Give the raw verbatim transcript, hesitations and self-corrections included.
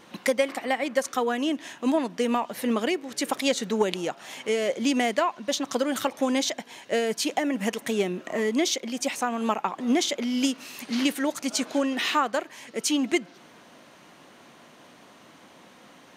كذلك على عدة قوانين منظمة في المغرب واتفاقيات دولية. لماذا؟ باش نقدروا نخلقوا نشأ تيامن بهذه القيم، نشأ اللي تحترم المرأة، نشأ اللي اللي في الوقت اللي تيكون حاضر تينبذ